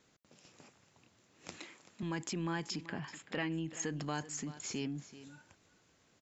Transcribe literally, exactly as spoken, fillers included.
математика страница двадцать семь